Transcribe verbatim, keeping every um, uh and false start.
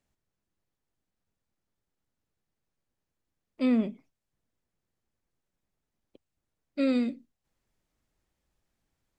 Ừ. Ừ.